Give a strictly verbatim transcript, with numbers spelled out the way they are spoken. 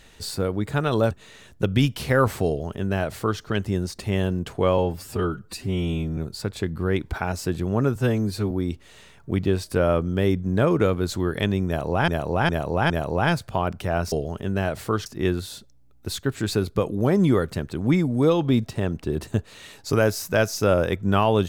So we kind of left the be careful in that First Corinthians ten, twelve, thirteen, such a great passage. And one of the things that we we just uh, made note of as we were ending that last, that, last, that, last, that last podcast in that first is the scripture says, but when you are tempted, we will be tempted. So that's that's uh, acknowledged